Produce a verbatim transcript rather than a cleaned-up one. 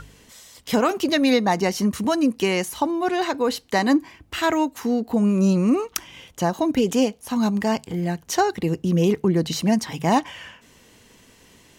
결혼기념일 맞이하신 부모님께 선물을 하고 싶다는 팔오구공님. 자, 홈페이지에 성함과 연락처 그리고 이메일 올려주시면 저희가